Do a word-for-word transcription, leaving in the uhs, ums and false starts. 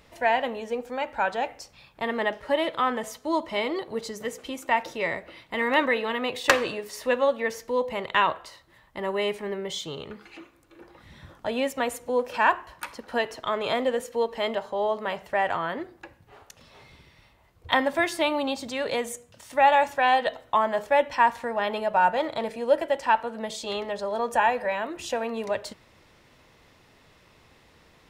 Thread I'm using for my project, and I'm going to put it on the spool pin, which is this piece back here. And remember, you want to make sure that you've swiveled your spool pin out and away from the machine. I'll use my spool cap to put on the end of the spool pin to hold my thread on. And the first thing we need to do is thread our thread on the thread path for winding a bobbin. And if you look at the top of the machine, there's a little diagram showing you what to do.